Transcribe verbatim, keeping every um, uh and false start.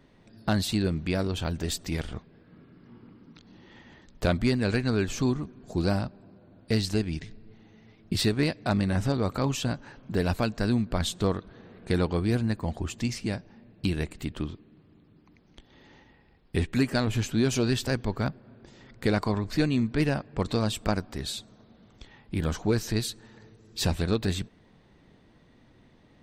han sido enviados al destierro. También el reino del sur, Judá, es débil y se ve amenazado a causa de la falta de un pastor que lo gobierne con justicia y rectitud. Explican los estudiosos de esta época que la corrupción impera por todas partes y los jueces, sacerdotes y